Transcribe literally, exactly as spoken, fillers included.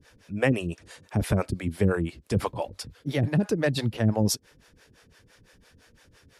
many have found to be very difficult. Yeah, not to mention camels.